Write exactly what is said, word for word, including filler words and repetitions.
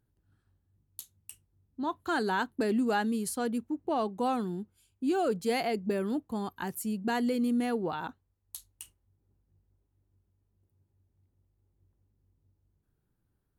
mọ́kànlá pẹ̀lú àmì ìṣọdipúpọ̀ ọgọ́rùn-ún yóò jẹ́ ẹgbẹ̀rún kan àti igba lé ní mẹ́wàá.